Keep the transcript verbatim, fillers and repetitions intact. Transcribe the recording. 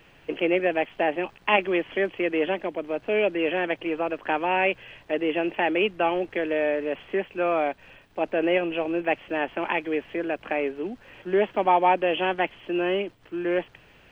une clinique de vaccination à Graceford. Il y a des gens qui n'ont pas de voiture, des gens avec les heures de travail, euh, des jeunes familles. Donc, le, le six, là, euh, va tenir une journée de vaccination à Graceford le treize août. Plus qu'on va avoir de gens vaccinés, plus